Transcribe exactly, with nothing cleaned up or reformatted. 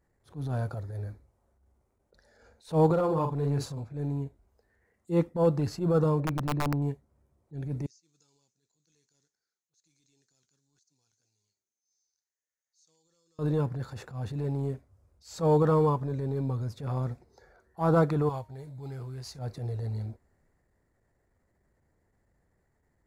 इसको ज़ाया कर देना। सौ ग्राम आपने ये सौंफ लेनी है। एक पाव देसी बादाम की गिरी लेनी है, यानी कि देसी बादाम आपने खुद लेकर उसकी गिरी निकाल कर वो इस्तेमाल करनी है। सौ ग्राम नाज़रीन आपने खशखाश लेनी है। सौ ग्राम आपने लेने हैं मगज़ चहार। आधा किलो आपने भुने हुए स्याह चने लेने हैं।